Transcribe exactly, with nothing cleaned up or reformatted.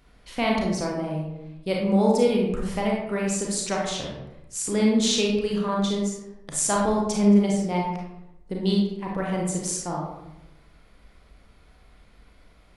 Phantoms are they, yet molded in prophetic grace of structure, slim, shapely haunches, a supple, tendinous neck, the meek, apprehensive skull.